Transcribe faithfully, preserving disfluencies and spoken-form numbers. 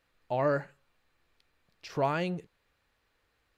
are trying